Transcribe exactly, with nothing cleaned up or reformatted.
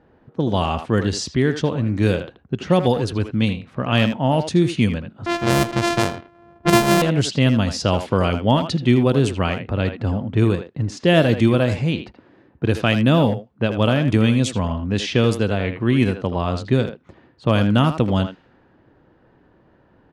the law, for it is spiritual and good. The trouble is with me, for I am all too human. I understand myself, for I want to do what is right, but I don't do it. Instead, I do what I hate. But if I know that what I am doing is wrong, this shows that I agree that the law is good. So I am not the one